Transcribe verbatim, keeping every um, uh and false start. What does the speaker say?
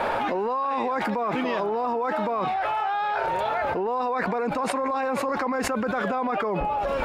الله أكبر الله أكبر الله أكبر، انتصروا الله ينصركم ويثبت أقدامكم.